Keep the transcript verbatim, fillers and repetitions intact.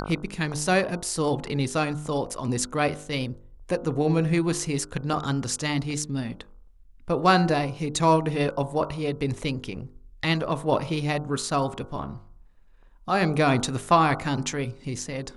He became so absorbed in his own thoughts on this great theme that the woman who was his could not understand his mood. But one day he told her of what he had been thinking, and of what he had resolved upon. "I am going to the fire country," he said.